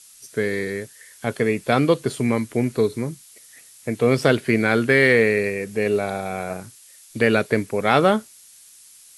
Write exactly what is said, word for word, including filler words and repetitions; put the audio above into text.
este, acreditando, te suman puntos, ¿no? Entonces al final de, de la, de la temporada,